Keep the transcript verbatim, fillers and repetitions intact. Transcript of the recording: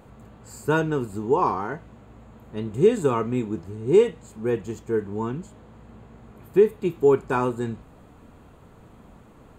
son of Zuar, and his army with his registered ones, fifty-four thousand